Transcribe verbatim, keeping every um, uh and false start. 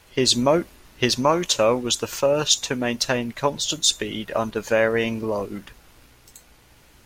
His mo- his motor was the first to maintain constant speed under varying load.